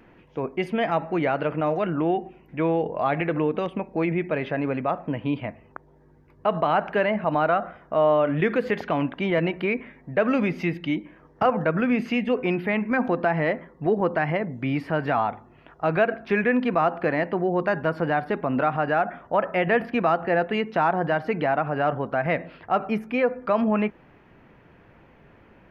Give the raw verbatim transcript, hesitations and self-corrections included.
तो इसमें आपको याद रखना होगा, लो जो आर डी डब्ल्यू होता है उसमें कोई भी परेशानी वाली बात नहीं है। अब बात करें हमारा ल्यूकोसाइट्स काउंट की, यानी कि डब्ल्यू बी सीज़ की। अब डब्ल्यू बी सी जो इन्फेंट में होता है वो होता है बीस हज़ार। अगर चिल्ड्रन की बात करें तो वो होता है दस हज़ार से पंद्रह हज़ार, और एडल्ट्स की बात करें तो ये चार हज़ार से ग्यारह हज़ार होता है। अब इसके कम होने